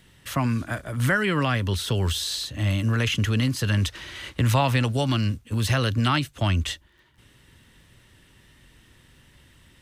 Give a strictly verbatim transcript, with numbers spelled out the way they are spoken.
from a, a very reliable source uh, in relation to an incident involving a woman who was held at knife point